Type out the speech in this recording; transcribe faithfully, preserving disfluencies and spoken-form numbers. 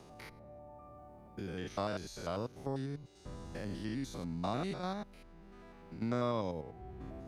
Did they try to sell it for you? And give you some money back? No.